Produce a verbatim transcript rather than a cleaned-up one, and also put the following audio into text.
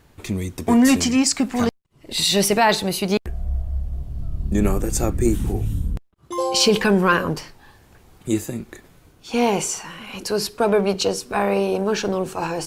On ne l'utilise que pour les... Je sais pas, je me suis dit... You know, that's our people. She'll come round. You think? Yes, it was probably just very emotional for her.